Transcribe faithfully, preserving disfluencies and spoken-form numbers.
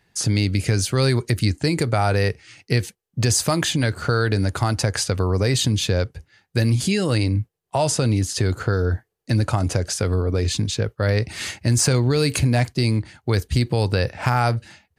to me, because really, if you think about it, if dysfunction occurred in the context of a relationship, then healing also needs to occur in the context of a relationship, right? And so really connecting with people that have